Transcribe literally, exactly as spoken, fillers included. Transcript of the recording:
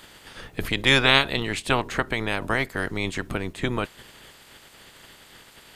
If you do that and you're still tripping that breaker, it means you're putting too much